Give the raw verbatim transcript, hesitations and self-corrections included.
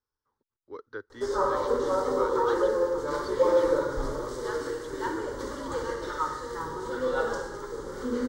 what that these connections will be violations.